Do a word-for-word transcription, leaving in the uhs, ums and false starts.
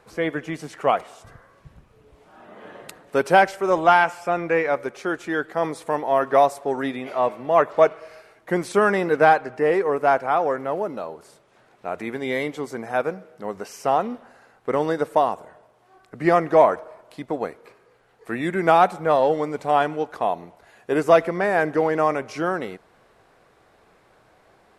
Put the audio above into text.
Savior Jesus Christ. Amen. The text for the last Sunday of the church year comes from our gospel reading of Mark. But concerning that day or that hour, no one knows. Not even the angels in heaven, nor the Son, but only the Father. Be on guard, keep awake. For you do not know when the time will come. It is like a man going on a journey.